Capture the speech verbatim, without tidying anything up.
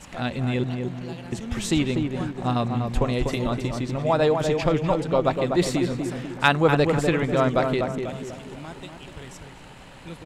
Uh, in the is preceding um, twenty eighteen nineteen season, and why they obviously chose not to go back in this season, and whether they're considering going back in.